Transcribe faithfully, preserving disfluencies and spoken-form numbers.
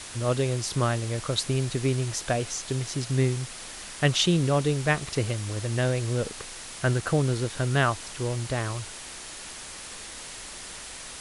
nodding and smiling across the intervening space to Missus Moon, and she nodding back to him with a knowing look, and the corners of her mouth drawn down.